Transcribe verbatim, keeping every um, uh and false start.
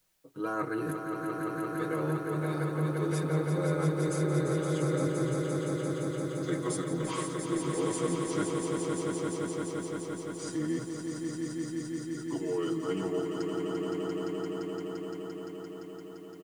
La realidad, pero cuando te dicen la verdad, hay cosas como sí, como el daño.